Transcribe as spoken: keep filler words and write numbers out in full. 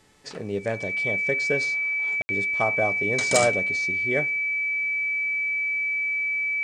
In the event I can't fix this, I just pop out the inside like you see here.